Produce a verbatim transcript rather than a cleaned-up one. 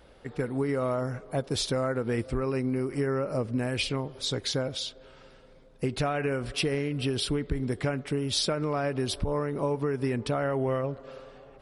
That we are at the start of a thrilling new era of national success. A tide of change is sweeping the country. Sunlight is pouring over the entire world.